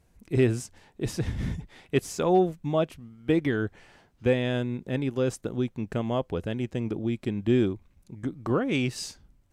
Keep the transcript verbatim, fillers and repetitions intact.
is is it's so much bigger than any list that we can come up with, anything that we can do. G- grace